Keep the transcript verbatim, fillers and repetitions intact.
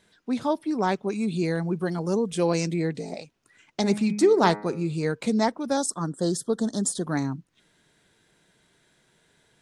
We hope you like what you hear and we bring a little joy into your day. And if you do like what you hear, connect with us on Facebook and Instagram.